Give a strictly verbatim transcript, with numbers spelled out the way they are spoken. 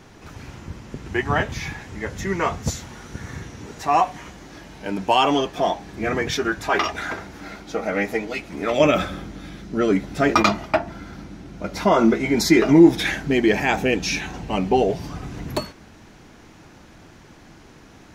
The big wrench, you got two nuts, the top and the bottom of the pump. You gotta make sure they're tight so don't have anything leaking. You don't wanna really tighten them a ton, but you can see it moved maybe a half inch on both.